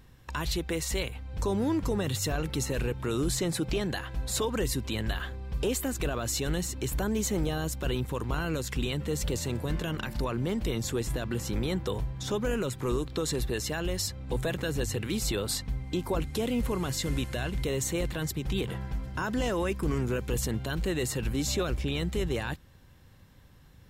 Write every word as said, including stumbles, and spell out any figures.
H P C, como un comercial que se reproduce en su tienda, sobre su tienda. Estas grabaciones están diseñadas para informar a los clientes que se encuentran actualmente en su establecimiento sobre los productos especiales, ofertas de servicios y cualquier información vital que desee transmitir. Hable hoy con un representante de servicio al cliente de H P C.